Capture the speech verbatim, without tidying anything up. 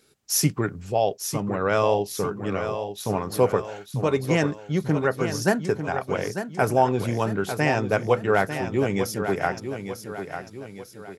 secret vault somewhere else, or you know, so on and so forth. But again, you can represent it that way as long as you understand that what you're actually doing is simply acting.